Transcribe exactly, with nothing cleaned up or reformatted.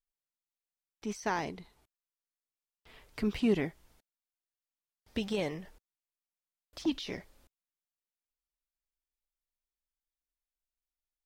Decide. Computer. Begin. Teacher.